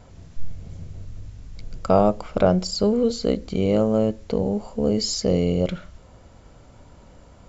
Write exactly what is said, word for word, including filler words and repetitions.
как французы делают тухлый сыр